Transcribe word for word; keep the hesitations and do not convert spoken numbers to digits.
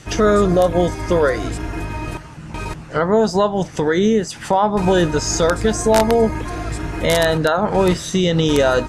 True level three. Everyone's level three is probably the circus level, and I don't really see any uh,